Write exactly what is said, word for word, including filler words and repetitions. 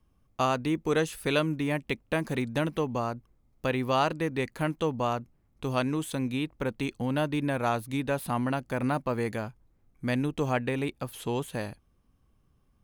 Adipurush film ਦੀਆਂ ਟਿਕਟਾਂ ਖਰੀਦਣ ਤੋਂ ਬਾਅਦ ਪਰਿਵਾਰ ਦੇ ਦੇਖਣ ਤੋਂ ਬਾਅਦ ਤੁਹਾਨੂੰ ਸੰਗੀਤ ਪ੍ਰਤੀ ਉਨ੍ਹਾਂ ਦੀ ਨਾਰਾਜ਼ਗੀ ਦਾ ਸਾਹਮਣਾ ਕਰਨਾ ਪਵੇਗਾ। ਮੈਨੂੰ ਤੁਹਾਡੇ ਲਈ ਅਫ਼ਸੋਸ ਹੈ।